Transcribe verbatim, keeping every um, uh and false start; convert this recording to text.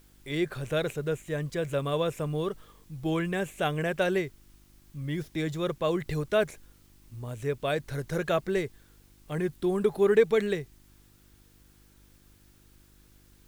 एक हजार सदस्यांच्या जमावासमोर बोलण्यास सांगण्यात आले. मी स्टेजवर पाऊल ठेवताच माझे पाय थरथर कापले आणि तोंड कोरडे पडले.